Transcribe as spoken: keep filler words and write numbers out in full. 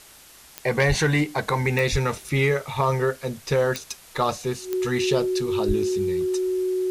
Eventually, a combination of fear, hunger, and thirst causes Trisha to hallucinate.